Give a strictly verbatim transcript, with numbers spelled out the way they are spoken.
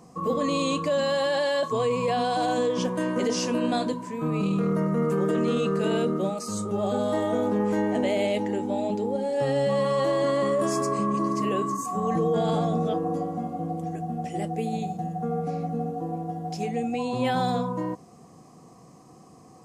Pour Nick voyage et des chemins de pluie, pour Nick bonsoir avec le vent d'ouest. Écoutez-le vouloir, le plat pays qui est le mien.